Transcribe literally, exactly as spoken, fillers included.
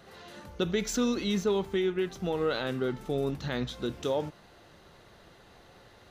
The Pixel is our favorite smaller Android phone thanks to the top